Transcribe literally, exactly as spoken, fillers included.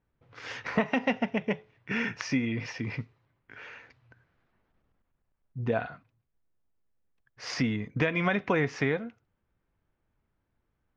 Sí, sí. Ya. Sí. De animales puede ser.